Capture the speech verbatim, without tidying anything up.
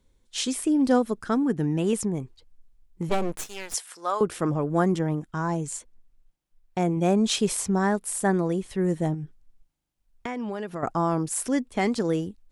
She seemed overcome with amazement. Then tears flowed from her wondering eyes. And then she smiled sunnily through them. And one of her arms slid tenderly